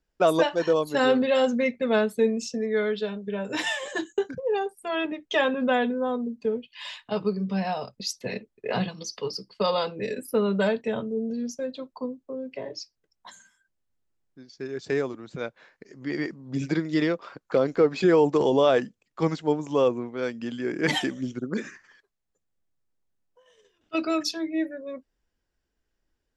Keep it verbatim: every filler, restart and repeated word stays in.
Sen, Anlatmaya devam sen ediyorum. biraz bekle, ben senin işini göreceğim biraz. Biraz sonra deyip kendi derdini anlatıyor. Ha, bugün bayağı işte aramız bozuk falan diye sana dert yandığını düşünsene, çok komik olur gerçekten. Şey, şey olur mesela, bir, bir bildirim geliyor. Kanka bir şey oldu, olay. Konuşmamız lazım falan geliyor şey bildirimi. Bak onu çok iyi dedim.